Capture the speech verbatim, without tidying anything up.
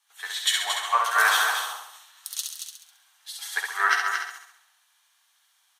fifty-two one hundred. It's the thick version.